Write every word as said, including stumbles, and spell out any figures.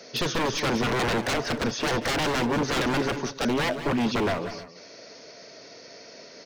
Aquestes solucions ornamentals s'aprecia encara en alguns elements de fusteria originals.